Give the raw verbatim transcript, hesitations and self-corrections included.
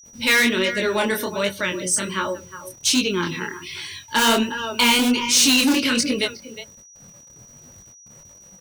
paranoid that her wonderful boyfriend is somehow cheating on her. Um, and she even becomes convinced